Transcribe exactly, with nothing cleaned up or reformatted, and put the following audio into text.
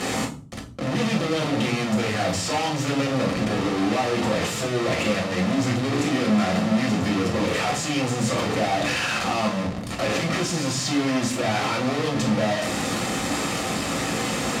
Really the level games, they have songs in them that people really like, like full, like animated music videos, not music videos, but like cutscenes and stuff like that. Um, I think this is a series that I'm willing to bet